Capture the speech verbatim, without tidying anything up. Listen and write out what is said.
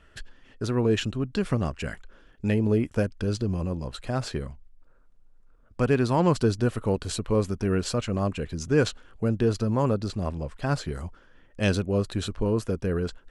is a relation to a different object, namely that Desdemona loves Cassio. But it is almost as difficult to suppose that there is such an object as this when Desdemona does not love Cassio, as it was to suppose that there is